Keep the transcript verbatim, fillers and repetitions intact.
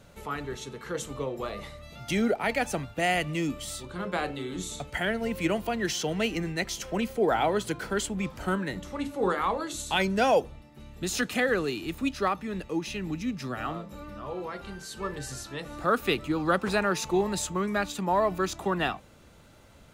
Finder, so the curse will go away. Dude, I got some bad news. What kind of bad news? Apparently, if you don't find your soulmate in the next twenty-four hours, the curse will be permanent. twenty-four hours? I know. Mister Carolee, if we drop you in the ocean, would you drown? Uh, no, I can swim, Missus Smith. Perfect. You'll represent our school in the swimming match tomorrow versus Cornell.